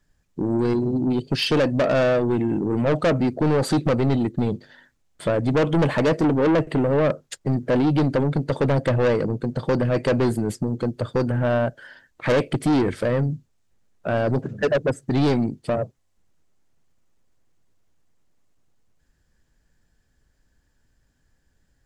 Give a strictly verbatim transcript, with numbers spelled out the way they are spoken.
و- ويخش لك بقى، وال- والموقع بيكون وسيط ما بين الاتنين. فدي برضو من الحاجات اللي بقول لك اللي هو انت ليج، انت ممكن تاخدها كهواية، ممكن تاخدها كبزنس، ممكن تاخدها حاجات كتير، فاهم؟ آه ممكن تاخدها كستريم. ف